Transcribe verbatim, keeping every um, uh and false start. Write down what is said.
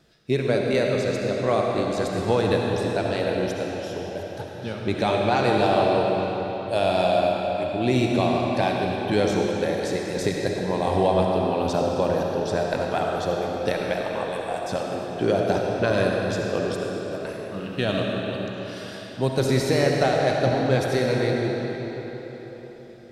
Hirveän tietoisesti ja proaktiivisesti hoidettu sitä meidän ystävyyssuhdetta, Joo. mikä on välillä ollut ää, niin kuin liikaa kääntynyt työsuhteeksi, ja sitten kun me ollaan huomattu, me ollaan saatu korjattua se, ja tänä päivänä se on niin terveellä mallilla, että se on niin työtä näin, ja sitten on ystävyyttä näin. Hienoa. Mutta siis se, että, että mun mielestä siinä niin